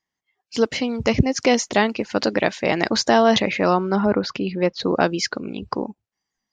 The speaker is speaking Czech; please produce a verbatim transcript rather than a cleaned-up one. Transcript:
Zlepšení technické stránky fotografie neustále řešilo mnoho ruských vědců a výzkumníků.